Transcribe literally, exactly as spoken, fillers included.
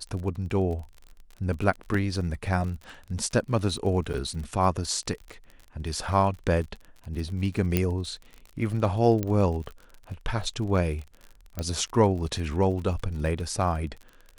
the wooden door, and the blackberries and the can, and stepmother's orders, and father's stick, and his hard bed, and his meagre meals, even the whole world, had passed away, as a scroll that is rolled up and laid aside,